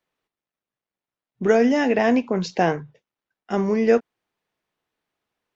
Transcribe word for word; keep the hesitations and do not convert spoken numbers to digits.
Brolla gran i constant, amb un lloc